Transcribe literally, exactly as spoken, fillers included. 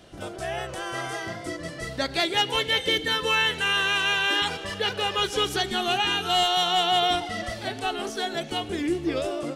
de aquella muñequita buena, ya como su sueño dorado, el valor se le convirtió.